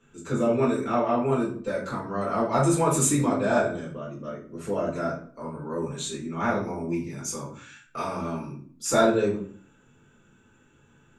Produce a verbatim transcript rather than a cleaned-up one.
because I wanted I, I wanted that camaraderie. I, I just wanted to see my dad and everybody like before I got on the road and shit. You know, I had a long weekend, so um Saturday